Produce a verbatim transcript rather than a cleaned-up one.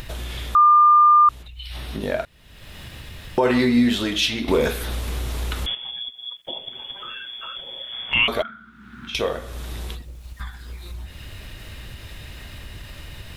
Yeah. What do you usually cheat with? Okay, sure.